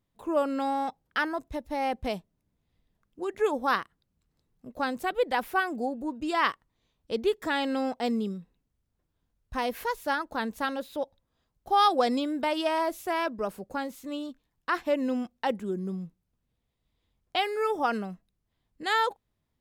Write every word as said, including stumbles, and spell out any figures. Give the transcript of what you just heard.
kuro no ano pɛpɛɛpɛ. Woduru hɔ a, nkwanta bi da fangoo bu bi a edi kan no anim. Pae fa saa nkwanta no so kɔɔ w'anim bɛyɛ sɛ borɔfo kwansini ahanum aduonum. Enuru hɔ no, na